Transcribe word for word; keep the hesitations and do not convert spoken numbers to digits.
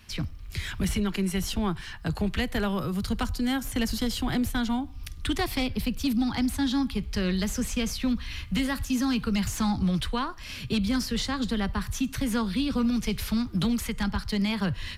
Ouais, c'est une organisation euh, complète. Alors, votre partenaire, c'est l'association M Saint-Jean ? Tout à fait, effectivement, M Saint-Jean, qui est euh, l'association des artisans et commerçants montois, eh bien, se charge de la partie trésorerie remontée de fonds. Donc, c'est un partenaire